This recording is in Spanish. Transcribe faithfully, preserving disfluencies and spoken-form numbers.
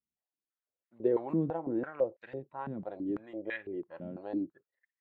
De una u otra manera los tres estaban aprendiendo inglés, literalmente.